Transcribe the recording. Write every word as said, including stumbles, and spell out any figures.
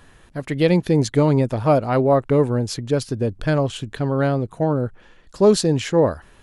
After getting things going at the hut, I walked over and suggested that Pennell should come around the corner close inshore.